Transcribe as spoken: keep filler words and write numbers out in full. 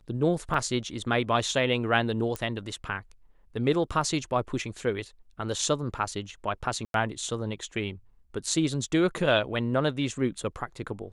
The North Passage is made by sailing around the north end of this pack, the Middle Passage by pushing through it, and the Southern Passage by passing around its southern extreme. But seasons do occur when none of these routes are practicable.